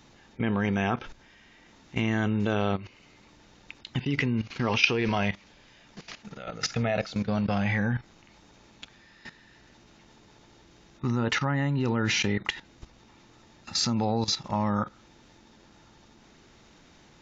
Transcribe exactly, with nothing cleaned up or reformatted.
memory map. And uh, if you can, here I'll show you my uh, the schematics I'm going by here. The triangular shaped symbols are